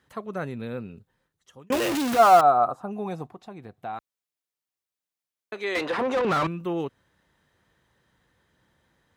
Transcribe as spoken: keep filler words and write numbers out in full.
타고 다니는 전용기가 상공에서 포착이 됐다. 이제 함경남도